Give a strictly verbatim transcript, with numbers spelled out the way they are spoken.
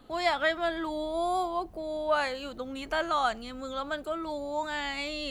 กูอยากให้มันรู้ว่ากูอะอยู่ตรงนี้ตลอดไงมึงแล้วมันก็รู้ไง